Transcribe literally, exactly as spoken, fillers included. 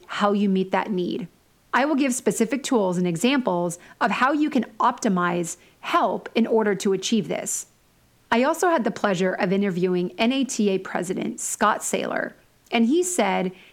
how you meet that need. I will give specific tools and examples of how you can optimize help in order to achieve this. I also had the pleasure of interviewing N A T A President Scott Saylor, and he said